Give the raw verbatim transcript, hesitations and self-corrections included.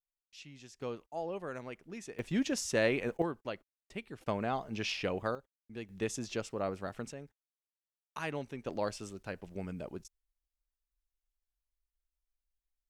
she just goes all over it. And I'm like, Lisa, if you just say, or like take your phone out and just show her, and be like, this is just what I was referencing. I don't think that Larsa is the type of woman that would.